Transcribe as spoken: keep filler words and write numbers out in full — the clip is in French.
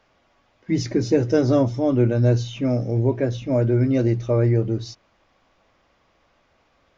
Puisque certains enfants de la nation ont vocation à devenir des travailleurs de sexe.